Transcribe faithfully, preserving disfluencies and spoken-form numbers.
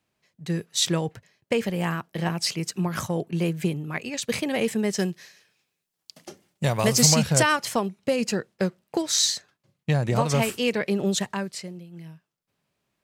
de sloop PvdA-raadslid Margot Lewin. Maar eerst beginnen we even met een, ja, met een vanmorgen... citaat van Peter uh, Kos. Ja, die wat hij we... eerder in onze uitzending uh,